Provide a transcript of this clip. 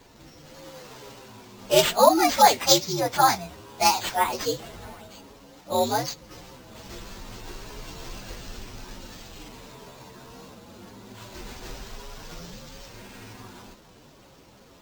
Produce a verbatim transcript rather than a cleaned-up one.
It's almost like taking your time in that strategy. Almost.